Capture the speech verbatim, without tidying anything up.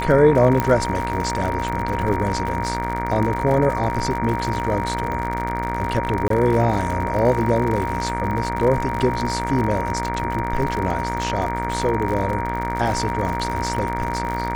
carried on a dressmaking establishment at her residence on the corner opposite Meeks's drugstore, and kept a wary eye on all the young ladies from Miss Dorothy Gibbs's Female Institute who patronized the shop for soda water, acid drops, and slate pencils.